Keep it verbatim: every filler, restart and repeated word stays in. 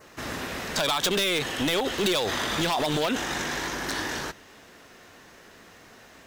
Thời báo chấm D nếu điều như họ mong muốn.